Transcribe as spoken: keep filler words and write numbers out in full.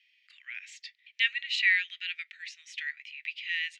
rest. Now I'm going to share a little bit of a personal story with you because